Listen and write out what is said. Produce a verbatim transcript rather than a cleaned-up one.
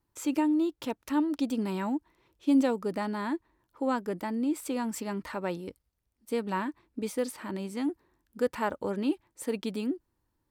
सिगांनि खेबथाम गिदिंनायाव, हिनजाव गोदाना हौवा गोदाननि सिगां सिगां थाबायो, जेब्ला बिसोर सानैजों गोथार अरनि सोरगिदिं